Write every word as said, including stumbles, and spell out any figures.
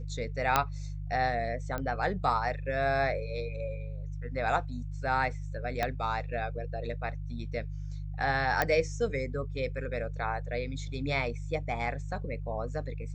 eccetera, eh, si andava al bar e si prendeva la pizza e si stava lì al bar a guardare le partite. Eh, adesso vedo che perlomeno tra, tra gli amici dei miei si è persa come cosa perché